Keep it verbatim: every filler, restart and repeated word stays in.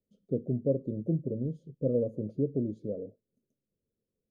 que comportin compromís per a la funció policial.